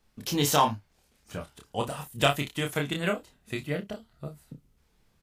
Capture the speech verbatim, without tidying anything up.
Knissam. Flott. Og da, da fikk du følgende råd. Fikk du hjelp da?